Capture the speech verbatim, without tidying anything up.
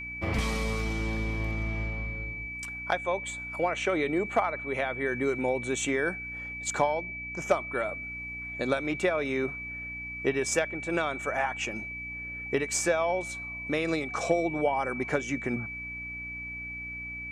Hi folks, I want to show you a new product we have here at Do It Molds this year. It's called the Thump Grub. And let me tell you, it is second to none for action. It excels mainly in cold water because you can